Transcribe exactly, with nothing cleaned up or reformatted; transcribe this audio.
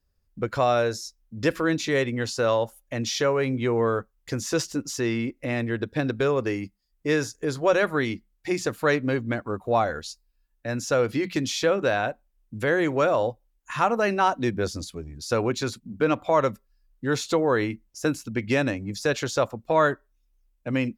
because differentiating yourself and showing your consistency and your dependability is, is what every piece of freight movement requires. And so if you can show that very well, how do they not do business with you? So, which has been a part of your story since the beginning. You've set yourself apart. I mean,